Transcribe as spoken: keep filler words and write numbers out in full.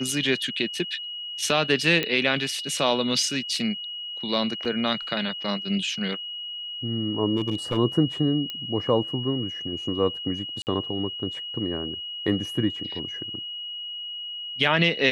hızlıca tüketip sadece eğlencesini sağlaması için kullandıklarından kaynaklandığını düşünüyorum. Hmm, anladım. Sanatın içinin boşaltıldığını düşünüyorsunuz. Artık müzik bir sanat olmaktan çıktı mı yani? Endüstri için konuşuyorum. Yani